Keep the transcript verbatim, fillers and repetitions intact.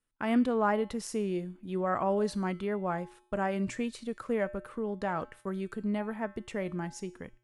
I am delighted to see you. You are always my dear wife, but I entreat you to clear up a cruel doubt, for you could never have betrayed my secret.